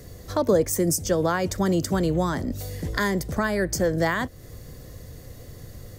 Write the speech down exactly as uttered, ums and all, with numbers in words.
public since July twenty twenty-one, and prior to that,